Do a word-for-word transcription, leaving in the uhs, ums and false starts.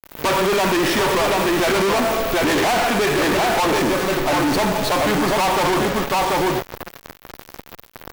particularly on the issue of terrorism, there has to be a policy. And some, some people talk about, people talk about